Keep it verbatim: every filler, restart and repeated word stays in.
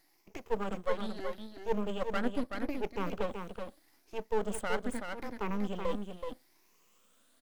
வரும் வழியில் என்னுடைய பணத்தை பணத்தை விட்டார்கள். இப்போது சார்பு சார்பு பணம் இல்லை இல்லை